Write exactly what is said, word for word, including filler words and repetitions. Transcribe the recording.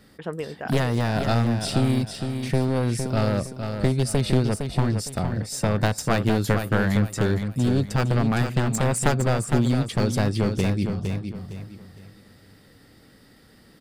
or something like that. Yeah, yeah. yeah um, yeah, she, um, she she was uh, uh previously she was a porn star, so that's why he was referring to. You talk about my fiance. Let's talk about who you chose as your baby.